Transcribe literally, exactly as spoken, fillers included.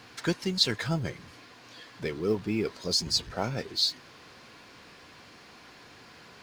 Good things are coming. They will be a pleasant surprise.